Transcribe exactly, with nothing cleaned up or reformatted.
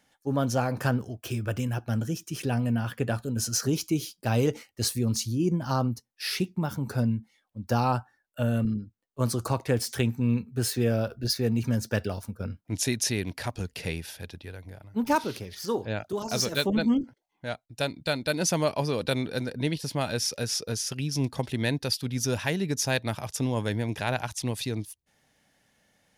wo man sagen kann, okay, über den hat man richtig lange nachgedacht und es ist richtig geil, dass wir uns jeden Abend schick machen können und da ähm, unsere Cocktails trinken, bis wir, bis wir nicht mehr ins Bett laufen können. Ein C C, ein Couple Cave hättet ihr dann gerne. Ein Couple Cave, so. Ja. Du hast also, es erfunden. Dann, dann, ja, dann, dann, dann ist aber auch so, dann äh, nehme ich das mal als, als, als Riesenkompliment, dass du diese heilige Zeit nach achtzehn Uhr, weil wir haben gerade achtzehn Uhr vierundvierzig